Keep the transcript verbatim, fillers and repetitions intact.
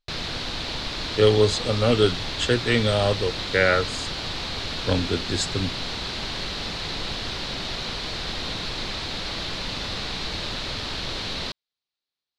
There was another jetting out of gas from the distant.